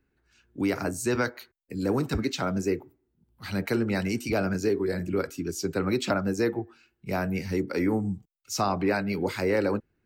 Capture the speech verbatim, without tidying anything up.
ويعذبك لو انت ما جيتش على مزاجه. واحنا نتكلم يعني ايه تيجي على مزاجه يعني دلوقتي، بس انت لما جيتش على مزاجه يعني هيبقى يوم صعب يعني، وحياة لو انت